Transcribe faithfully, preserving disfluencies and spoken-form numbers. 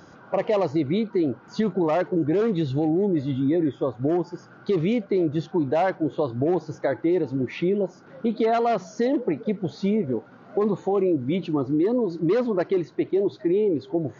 para que elas evitem circular com grandes volumes de dinheiro em suas bolsas, que evitem descuidar com suas bolsas, carteiras, mochilas, e que elas sempre que possível, quando forem vítimas, menos, mesmo daqueles pequenos crimes, como